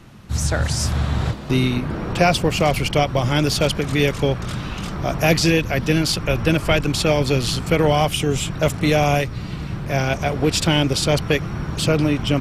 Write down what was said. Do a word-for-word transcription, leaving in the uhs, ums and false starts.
officers. The task force officer stopped behind the suspect vehicle, uh, exited, identi identified themselves as federal officers, F B I, uh, at which time the suspect suddenly jumped